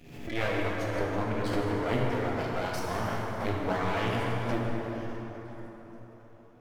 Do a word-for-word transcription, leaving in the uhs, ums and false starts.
Yeah, you know, the woman is really right there on that last line. I ride.